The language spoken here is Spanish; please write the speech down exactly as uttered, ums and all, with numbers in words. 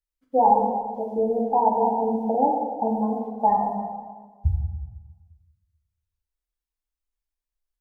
Claro, que tiene para un tres o más caras.